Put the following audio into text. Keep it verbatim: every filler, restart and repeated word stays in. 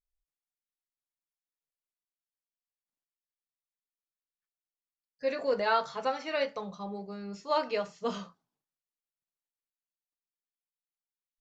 그리고 내가 가장 싫어했던 과목은 수학이었어.